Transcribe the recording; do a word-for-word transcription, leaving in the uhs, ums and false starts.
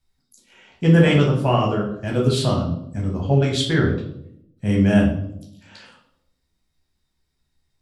In the name of the Father, and of the Son, and of the Holy Spirit. Amen.